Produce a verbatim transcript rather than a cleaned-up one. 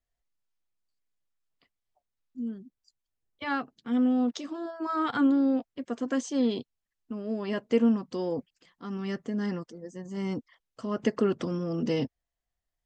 うん。いや、あの、基本は、あの、やっぱ正しいのをやってるのと、あの、やってないのとで全然変わってくると思うんで、